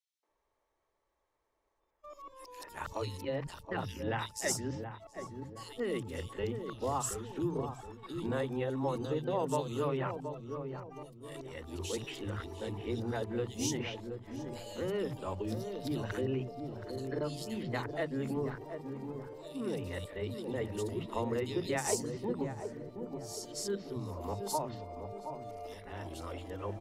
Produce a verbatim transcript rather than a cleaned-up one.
然后也là jadi waktu naiknya monde do bogyo ya ya duwekna dan himna blodnish eh daruti khali rabbi da adlingu ya sei na lu komre ya ai sismo maqas ana